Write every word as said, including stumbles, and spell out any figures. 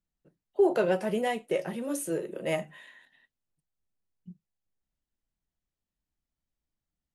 効果が足りないってありますよね。